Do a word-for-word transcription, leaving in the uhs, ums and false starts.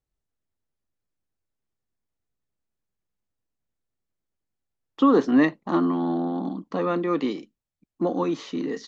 そうですね。あのー台湾料理も美味しいです